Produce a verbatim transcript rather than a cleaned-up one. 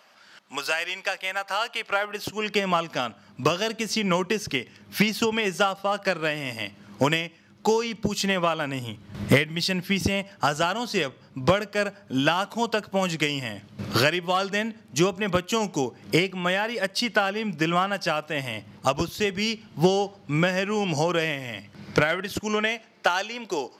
मुजाहिरीन का कहना था कि प्राइवेट स्कूल के मालिकान बगैर किसी नोटिस के फीसों में इजाफा कर रहे हैं, उन्हें कोई पूछने वाला नहीं। एडमिशन फीसें हज़ारों से अब बढ़कर लाखों तक पहुंच गई हैं। गरीब वालिदैन जो अपने बच्चों को एक मयारी अच्छी तालीम दिलवाना चाहते हैं, अब उससे भी वो महरूम हो रहे हैं। प्राइवेट स्कूलों ने तालीम को